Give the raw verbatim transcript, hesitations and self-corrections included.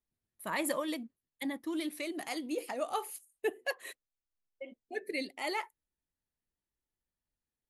فعايزه اقول لك، انا طول الفيلم قلبي هيقف من كتر القلق.